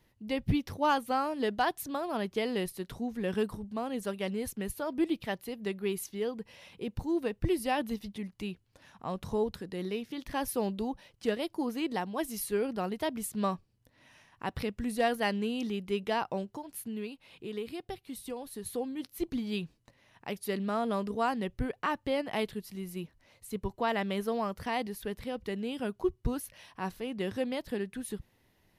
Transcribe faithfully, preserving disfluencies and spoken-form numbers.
Depuis trois ans, le bâtiment dans lequel se trouve le regroupement des organismes sans but lucratif de Gracefield éprouve plusieurs difficultés, entre autres de l'infiltration d'eau qui aurait causé de la moisissure dans l'établissement. Après plusieurs années, les dégâts ont continué et les répercussions se sont multipliées. Actuellement, l'endroit ne peut à peine être utilisé. C'est pourquoi la Maison Entraide souhaiterait obtenir un coup de pouce afin de remettre le tout sur pied.